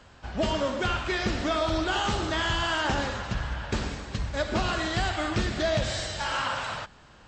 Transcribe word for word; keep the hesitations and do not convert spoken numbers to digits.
Wanna rock and roll all night and party every day.